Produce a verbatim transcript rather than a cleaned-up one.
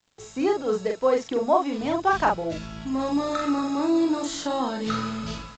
depois que o movimento acabou. Mamãe, mamãe, não chore.